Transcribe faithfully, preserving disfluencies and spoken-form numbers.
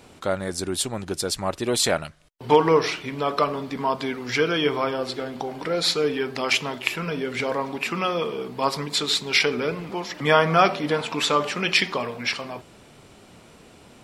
Կանեձրույցում ընդգծեց Մարտիրոսյանը. Բոլոր հիմնական ընդդիմադիր ուժերը եւ Հայ ազգային կոնգրեսը եւ Դաշնակցությունը եւ Ժառանգությունը բազմիցս նշել են, որ միայնակ իրենց կուսակցությունը չի կարող իշխանալ